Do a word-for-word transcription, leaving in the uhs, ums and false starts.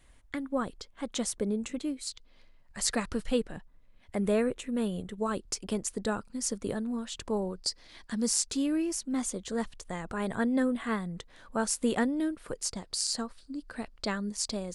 and white had just been introduced. A scrap of paper, and there it remained, white against the darkness of the unwashed boards, a mysterious message left there by an unknown hand, whilst the unknown footsteps softly crept down the stairs